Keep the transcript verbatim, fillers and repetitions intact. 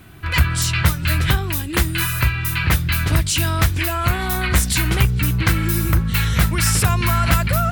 Your plans to make me blue with some other girl.